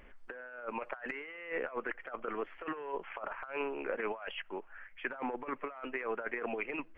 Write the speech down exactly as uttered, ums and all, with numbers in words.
د مطالعه او د کتاب د لوستلو فرهنګ رواج کو چې دا موبایل پلان دی او دا ډیر مهم